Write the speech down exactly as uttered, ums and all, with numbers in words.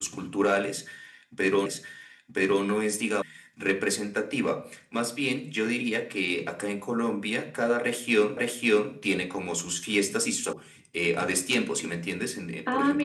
culturales, pero, pero no es, digamos, representativa. Más bien, yo diría que acá en Colombia, cada región, región tiene como sus fiestas y sus eh, a destiempo, ¿sí me entiendes? En, en, por ah, ejemplo,